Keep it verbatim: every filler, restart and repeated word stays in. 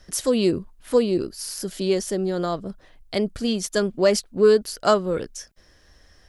It's for you, for you, Sofia Semyonova, and please don't waste words over it.